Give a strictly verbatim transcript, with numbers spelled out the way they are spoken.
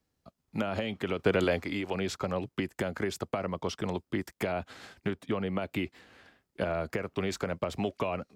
nämä henkilöt edelleenkin, Iivo Niskanen on ollut pitkään, Krista Pärmäkoski on ollut pitkään, nyt Joni Mäki, Kerttu Niskanen pääsi mukaan